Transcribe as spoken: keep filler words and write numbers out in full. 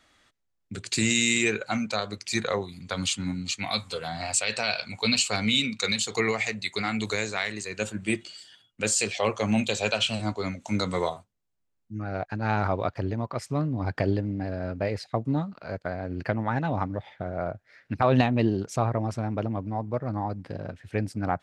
بكتير امتع بكتير قوي. انت مش مش مقدر يعني، ساعتها ما كناش فاهمين، كان نفسي كل واحد يكون عنده جهاز عالي زي ده في البيت. بس الحوار كان ممتع ساعتها عشان احنا كنا بنكون جنب بعض. ما انا هبقى اكلمك اصلا، وهكلم آه، باقي اصحابنا آه، اللي كانوا معانا، وهنروح آه، نحاول نعمل سهرة مثلا، بدل ما بنقعد بره نقعد آه، في فريندز نلعب